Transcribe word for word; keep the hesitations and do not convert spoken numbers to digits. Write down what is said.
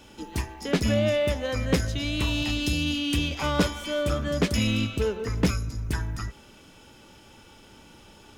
To bear the tree, also the people.